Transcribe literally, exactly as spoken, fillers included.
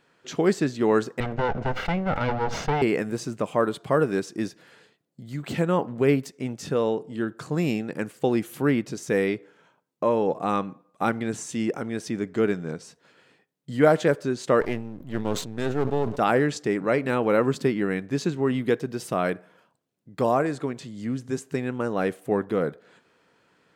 Choice is yours. And the, the thing that I will say, and this is the hardest part of this, is you cannot wait until you're clean and fully free to say, oh, um, I'm going to see, I'm going to see the good in this. You actually have to start in your most miserable, dire state right now, whatever state you're in. This is where you get to decide, God is going to use this thing in my life for good.